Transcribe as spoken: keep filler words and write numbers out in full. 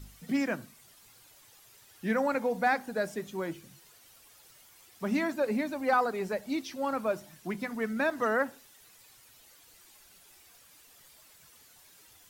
beat him. You don't want to go back to that situation. But here's the, here's the reality, is that each one of us, we can remember